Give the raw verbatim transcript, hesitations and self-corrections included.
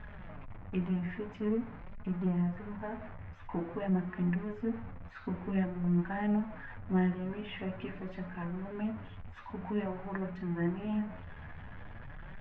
Idi Fitri, Idi Adhuha, sikukuu ya Mapinduzi, sikukuu ya Muungano, maadhimisho ya kifo cha Karume, sikukuu ya uhuru wa Tanzania,